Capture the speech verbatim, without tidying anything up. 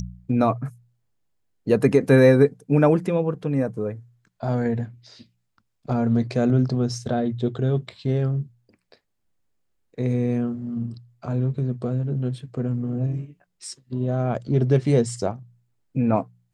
No, ya te, que- te de- una última oportunidad te doy. A ver, a ver, me queda el último strike. Yo creo que em, algo que se puede hacer de noche, pero no de día, sería ir de fiesta. No.